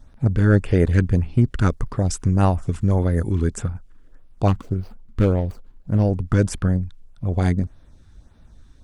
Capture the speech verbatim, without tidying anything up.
A barricade had been heaped up across the mouth of Novaya Ulica. Boxes, barrels, an old bed spring, a wagon.